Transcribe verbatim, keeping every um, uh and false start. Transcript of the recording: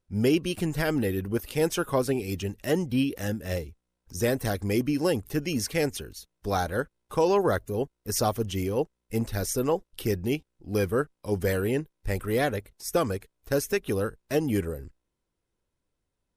may be contaminated with cancer-causing agent N D M A. Zantac may be linked to these cancers: bladder, colorectal, esophageal, intestinal, kidney, liver, ovarian, pancreatic, stomach, testicular, and uterine.